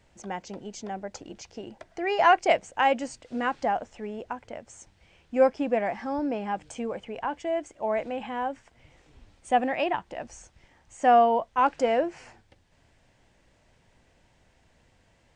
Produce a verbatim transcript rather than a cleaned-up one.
It's matching each number to each key. Three octaves. I just mapped out three octaves. Your keyboard at home may have two or three octaves, or it may have seven or eight octaves. So octave